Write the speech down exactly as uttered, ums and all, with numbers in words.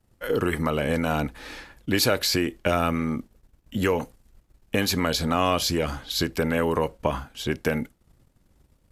ryhmälle enää. Lisäksi äm, jo ensimmäisen Aasia, sitten Eurooppa, sitten